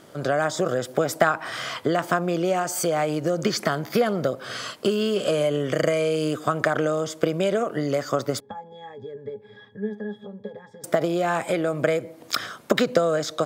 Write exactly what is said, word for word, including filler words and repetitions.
Contra su respuesta, la familia se ha ido distanciando y el rey Juan Carlos primero, lejos de España, allende nuestras fronteras, estaría el hombre un poquito escocés.